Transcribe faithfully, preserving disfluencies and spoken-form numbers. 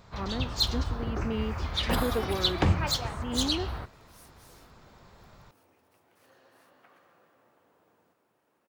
Comments, just leave me either the word scene